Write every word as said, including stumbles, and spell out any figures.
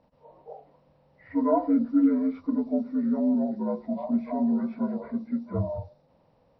Cela réduit les risques de confusion lors de la transmission du message cryptique.